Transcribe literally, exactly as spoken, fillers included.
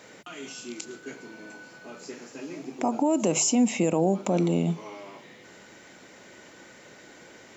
погода в симферополе